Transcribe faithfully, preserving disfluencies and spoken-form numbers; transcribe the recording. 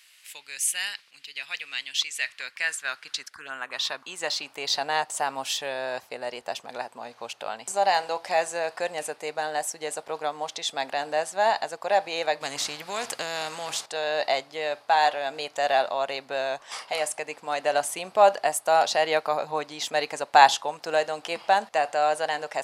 fog össze, úgyhogy a hagyományos ízektől kezdve a kicsit különlegesebb ízesítésen át számosféle rétest meg lehet majd kóstolni. Zarándokház környezetében lesz ugye ez a program most is megrendezve, ez a korábbi években is így volt, most egy pár méterrel arrébb helyezkedik majd el a színpad, ezt a sárjak, ahogy ismerik, ez a páskom tulajdonképpen, tehát a Zarándokház